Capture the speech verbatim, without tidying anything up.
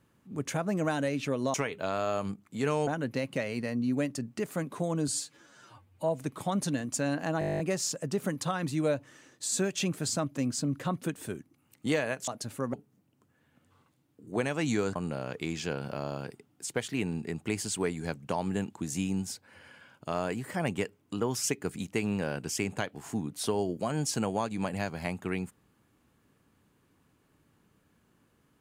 were traveling around Asia a lot. That's right. Um, you know, around a decade, and you went to different corners of the continent. Uh, and I guess at different times you were searching for something, some comfort food. Yeah, that's for. Whenever you're on uh, Asia, uh, especially in, in places where you have dominant cuisines, uh, you kind of get a little sick of eating uh, the same type of food. So once in a while, you might have a hankering